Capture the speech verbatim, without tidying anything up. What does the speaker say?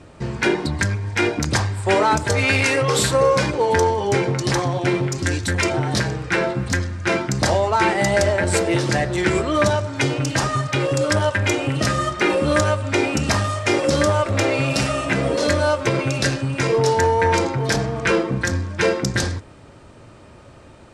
For I feel so lonely tonight. All I ask is that you love me, love me, love me, love me, love me, oh.